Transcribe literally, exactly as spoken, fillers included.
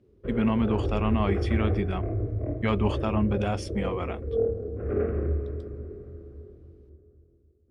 به نام دختران آیتی را دیدم یا دختران به دست می آورند.